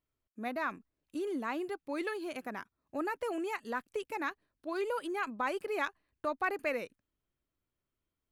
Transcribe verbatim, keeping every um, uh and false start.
Madam, ᱤᱧ line ᱨᱮ ᱯᱳᱭᱞᱳᱧ ᱦᱮᱡ ᱟᱠᱟᱱᱟ, ᱚᱱᱟᱛᱮ ᱩᱱᱤᱭᱟᱜ ᱞᱟᱹᱠᱛᱤᱜ ᱠᱟᱱᱟ ᱯᱳᱭᱞᱳ ᱤᱧᱟᱹᱜ ᱵᱟᱭᱤᱠ ᱨᱮᱭᱟᱜ ᱴᱚᱯᱟᱨᱮ ᱯᱮᱨᱮᱡ ᱾